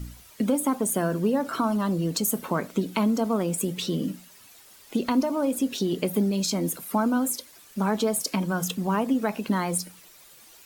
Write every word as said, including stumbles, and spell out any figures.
This episode, we are calling on you to support the N double A C P. The N double A C P is the nation's foremost, largest, and most widely recognized